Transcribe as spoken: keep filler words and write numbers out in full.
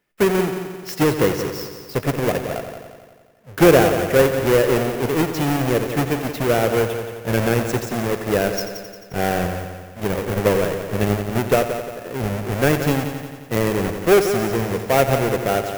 Freeman steals bases, so people like that. Good average, right? Yeah, in, in eighteen, he had a three fifty-two average and a nine sixteen O P S, uh, you know, in low A. And then he moved up in, in nineteen, and in a full season with five hundred at-bats